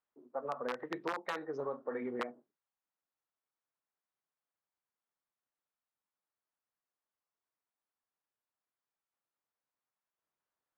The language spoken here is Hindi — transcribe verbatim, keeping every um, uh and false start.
करना पड़ेगा क्योंकि दो कैन की ज़रूरत पड़ेगी भैया।